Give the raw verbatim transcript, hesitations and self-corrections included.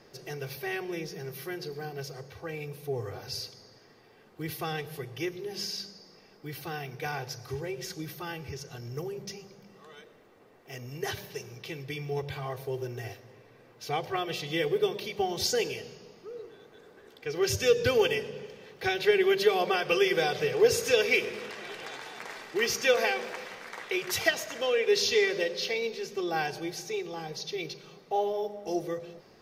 and the families and the friends around us are praying for us, we find forgiveness, we find God's grace, we find his anointing, and nothing can be more powerful than that. So I promise you, yeah, we're going to keep on singing because we're still doing it, contrary to what you all might believe out there. We're still here. We still have a testimony to share that changes the lives. We've seen lives change all over